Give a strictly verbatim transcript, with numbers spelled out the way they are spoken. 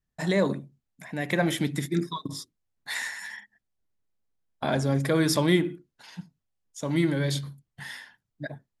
اهلاوي. احنا كده مش متفقين خالص. آه، زملكاوي صميم. صميم يا باشا. لا.